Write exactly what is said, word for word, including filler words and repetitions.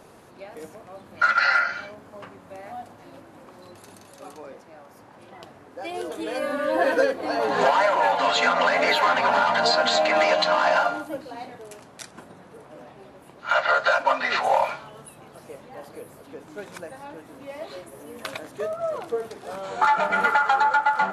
Yes? Okay. I will call you back and we'll details. Thank you. Why are all those young ladies running around in such skimpy attire? I've heard that one before. Okay, that's good. That's good. That's good. That's good. Perfect. Uh,